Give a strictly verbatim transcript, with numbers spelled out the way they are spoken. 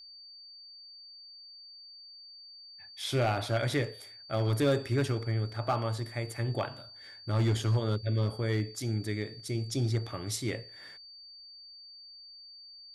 是啊，是啊，而且呃，我这个皮克球朋友他爸妈是开餐馆的，然后有时候呢，他们会进这个进进一些螃蟹，